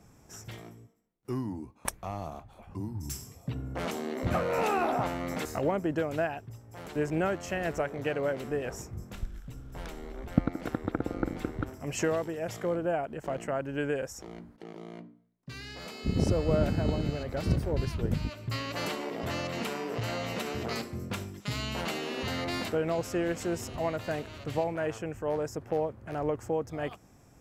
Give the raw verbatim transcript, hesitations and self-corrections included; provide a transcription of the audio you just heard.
Ooh, ah, ooh. I won't be doing that. There's no chance I can get away with this. I'm sure I'll be escorted out if I try to do this. So uh, how long have you been in Augusta for this week? But in all seriousness, I want to thank the Vol Nation for all their support, and I look forward to making